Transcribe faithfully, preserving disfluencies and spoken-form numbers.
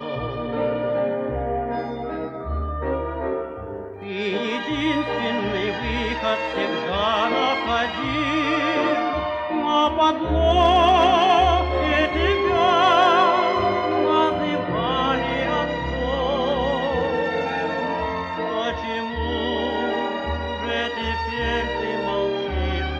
Единственный выход всегда находил, а подлог и тебя называли отцом. Почему же теперь ты молчишь,